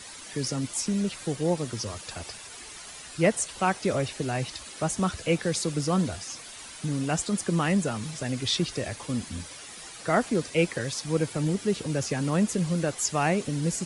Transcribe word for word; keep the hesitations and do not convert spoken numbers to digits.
für so ziemlich Furore gesorgt hat. Jetzt fragt ihr euch vielleicht, was macht Akers so besonders? Nun lasst uns gemeinsam seine Geschichte erkunden. Garfield Akers wurde vermutlich um das Jahr neunzehnhundertzwei in Mississippi